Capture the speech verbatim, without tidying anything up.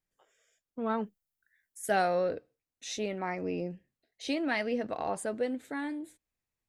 Wow. So she and Miley, she and Miley have also been friends.